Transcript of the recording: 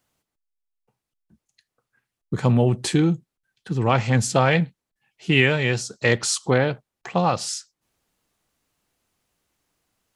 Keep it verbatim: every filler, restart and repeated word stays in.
We can move to, to the right-hand side. Here is x squared plus